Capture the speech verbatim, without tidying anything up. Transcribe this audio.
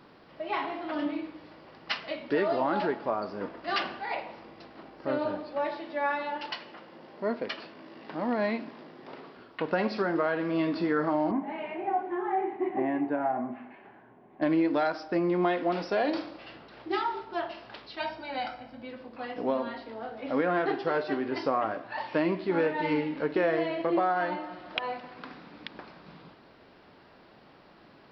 But yeah, here's the laundry. It's big so laundry well. closet. No, it's great. Perfect. So wash your dryer. Perfect. All right. Well, thanks for inviting me into your home. Hey, any old time. And um, any last thing you might want to say? No, but trust me that it's a beautiful place. Well, and you love it. We don't have to trust you. We just saw it. Thank you, Vicki. Right. Okay. Bye-bye.